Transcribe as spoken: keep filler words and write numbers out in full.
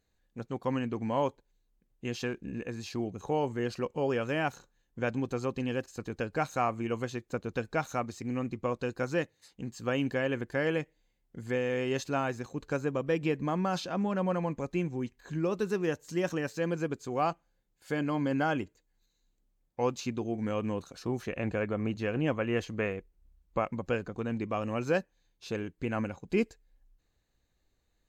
נתנו כל מיני דוגמאות, יש איזשהו רחוב ויש לו אור ירח, והדמות הזאת היא נראית קצת יותר ככה, והיא לובשת קצת יותר ככה, בסגנון טיפה יותר כזה, עם צבעים כאלה וכאלה, ויש לה איזה חוט כזה בבגד, ממש המון המון המון פרטים, והוא יקלוט את זה ויצליח ליישם את זה בצורה פנומנלית. עוד שדרוג מאוד מאוד חשוב, שאין כרגע מידג'רני, אבל יש בפרק הקודם דיברנו על זה, של פינה מלאכותית.